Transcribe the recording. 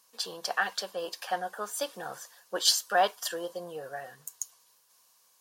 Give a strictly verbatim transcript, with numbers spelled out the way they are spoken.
gene to activate chemical signals which spread through the neuron.